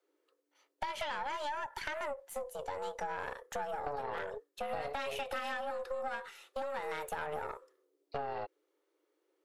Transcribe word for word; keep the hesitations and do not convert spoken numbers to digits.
但是老外也有他们自己的那个桌游，对吧？就是，但是他要用通过英文来交流。对。